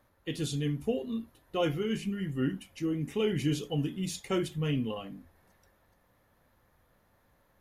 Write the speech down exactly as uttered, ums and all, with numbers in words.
It is an important diversionary route during closures on the East Coast Main Line.